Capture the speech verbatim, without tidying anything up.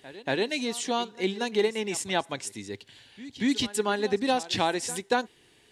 Yani Renegade şu an elinden gelen en iyisini yapmak isteyecek. Büyük ihtimalle de biraz çaresizlikten